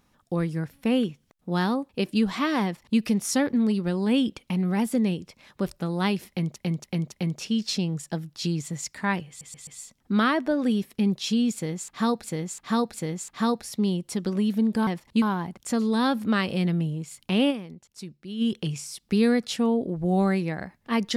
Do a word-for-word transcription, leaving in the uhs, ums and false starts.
or your faith? Well, if you have, you can certainly relate and resonate with the life and, and, and, and teachings of Jesus Christ. My belief in Jesus helps us, helps us, helps me to believe in God, God, to love my enemies, and to be a spiritual warrior. I